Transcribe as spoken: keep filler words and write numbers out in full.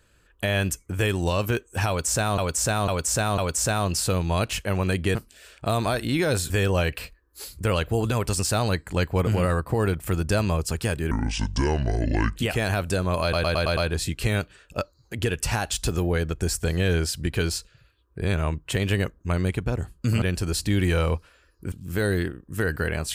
and they love it how it sound how it sound how it sound how it sounds so much. And when they get um I, you guys they like they're like, well, no, it doesn't sound like like what mm-hmm. what I recorded for the demo. It's like, yeah, dude, it was a demo. Like, you yeah. can't have demo-itis. You can't uh, get attached to the way that this thing is, because, you know, changing it might make it better. Mm-hmm. Into the studio. Very, very great answer.